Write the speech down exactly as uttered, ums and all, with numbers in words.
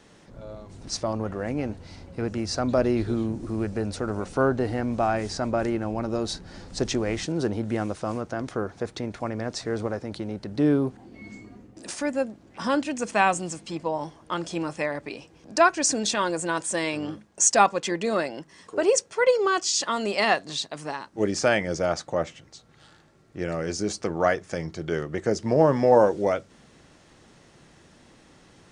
His phone would ring, and it would be somebody who, who had been sort of referred to him by somebody, you know, one of those situations, and he'd be on the phone with them for fifteen, twenty minutes. Here's what I think you need to do. For the hundreds of thousands of people on chemotherapy, Doctor Soon-Shiong is not saying, stop what you're doing, but he's pretty much on the edge of that. What he's saying is ask questions. You know, is this the right thing to do? Because more and more what